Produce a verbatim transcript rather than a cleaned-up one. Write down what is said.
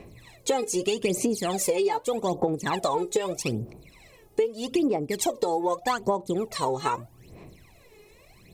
將自己嘅思想寫入中國共產黨章程，並以驚人嘅速度獲得各種頭銜。